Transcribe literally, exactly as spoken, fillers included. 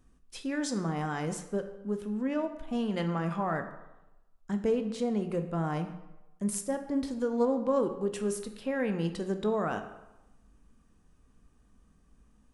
Tears in my eyes, but with real pain in my heart, I bade Jenny goodbye and stepped into the little boat which was to carry me to the Dora.